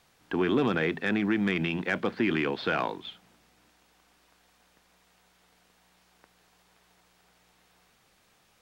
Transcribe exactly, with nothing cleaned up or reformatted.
to eliminate any remaining epithelial cells.